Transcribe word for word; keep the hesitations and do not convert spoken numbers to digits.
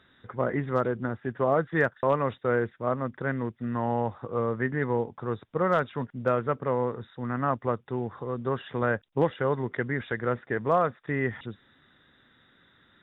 Takva izvanredna situacija. Ono što je stvarno trenutno vidljivo kroz proračun, da zapravo su na naplatu došle loše odluke bivše gradske vlasti.